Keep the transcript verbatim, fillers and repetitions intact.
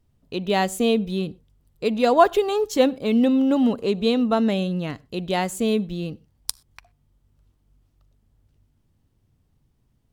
aduasa abien. Aduɔwɔtwe ne nkyɛm enum no mu ebien ba ma yɛnya aduasa abien.